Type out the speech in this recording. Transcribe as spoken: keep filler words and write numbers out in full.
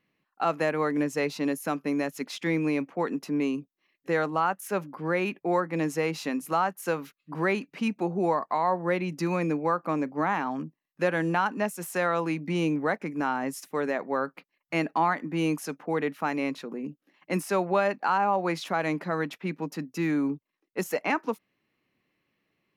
of that organization is something that's extremely important to me. There are lots of great organizations, lots of great people who are already doing the work on the ground that are not necessarily being recognized for that work and aren't being supported financially. And so what I always try to encourage people to do is to amplify